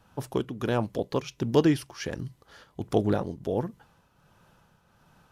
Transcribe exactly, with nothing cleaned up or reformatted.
в който Греъм Потър ще бъде изкушен от по-голям отбор